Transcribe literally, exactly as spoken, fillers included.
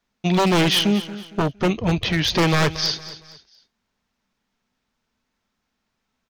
Only Nation open on Tuesday nights.